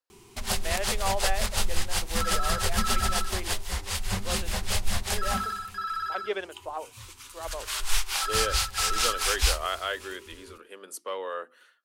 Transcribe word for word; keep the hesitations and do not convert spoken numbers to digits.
managing all that and getting them to where they are, actually, actually wasn't it happened. I'm giving him his flowers. Bravo. Yeah, yeah, he's done a great job. I, I agree with you. He's him and Spo are